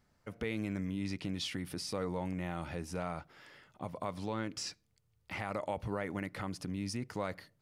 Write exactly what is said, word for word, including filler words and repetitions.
Of being in the music industry for so long now has, uh, I've, I've learnt how to operate when it comes to music. Like